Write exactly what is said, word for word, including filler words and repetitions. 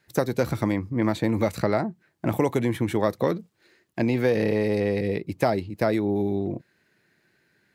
קצת יותר חכמים ממה שהיינו בהתחלה, אנחנו לא כותבים שום שורת קוד, אני ואיתי, איתי הוא